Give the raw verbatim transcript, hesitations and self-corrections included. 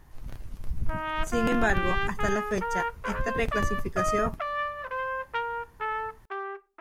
Sin embargo, hasta la fecha, esta reclasificación